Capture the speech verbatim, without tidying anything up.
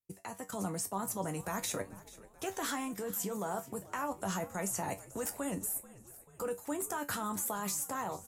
with ethical and responsible manufacturing. Get the high-end goods you'll love without the high price tag with Quince. Go to quince.com slash style